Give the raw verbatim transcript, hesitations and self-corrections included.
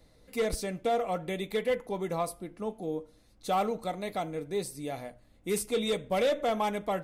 Care centre और dedicated Covid हॉस्पिटलों को चालू करने का निर्देश दिया है। इसके लिए बड़े पैमाने पर